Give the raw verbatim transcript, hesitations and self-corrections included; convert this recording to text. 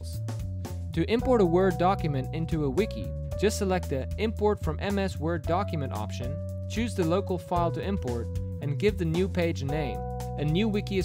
To import a Word document into a wiki, just select the Import from M S Word Document option, choose the local file to import, and give the new page a name. A new wiki is